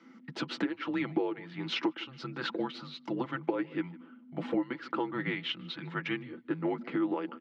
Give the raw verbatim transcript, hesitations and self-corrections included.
It substantially embodies the instructions and discourses delivered by him before mixed congregations in Virginia and North Carolina.